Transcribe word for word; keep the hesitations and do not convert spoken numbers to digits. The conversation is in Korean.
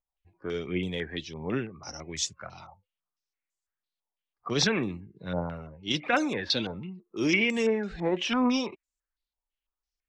그 의인의 회중을 말하고 있을까? 그것은 어, 이 땅에서는 의인의 회중이